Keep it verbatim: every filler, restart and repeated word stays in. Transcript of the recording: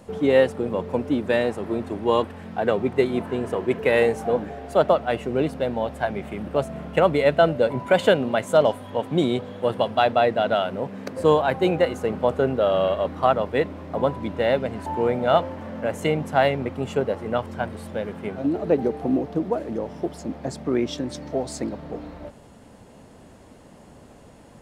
P S, going for community events or going to work either on weekday evenings or weekends. You know? So I thought I should really spend more time with him because it cannot be every time the impression my son of, of me was about bye bye dada. You know? So I think that is an important uh, part of it. I want to be there when he's growing up. At the same time, making sure there's enough time to spend with him. And now that you're promoted, what are your hopes and aspirations for Singapore?